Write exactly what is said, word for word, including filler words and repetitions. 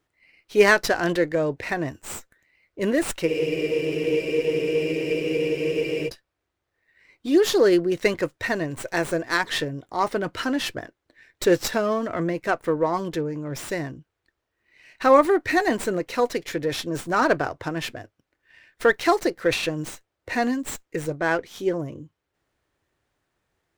He had to undergo penance. In this case, usually we think of penance as an action, often a punishment, to atone or make up for wrongdoing or sin. However, penance in the Celtic tradition is not about punishment. For Celtic Christians, penance is about healing.